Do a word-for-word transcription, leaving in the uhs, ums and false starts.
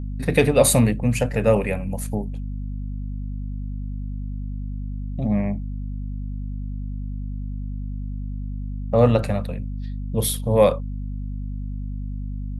كده كده أصلا بيكون بشكل دوري يعني المفروض. مم. أقول لك أنا طيب. بص هو